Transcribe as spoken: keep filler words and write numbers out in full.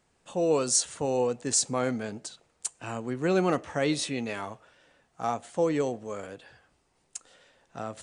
pause for this moment, uh, we really want to praise you now uh, for your word, uh,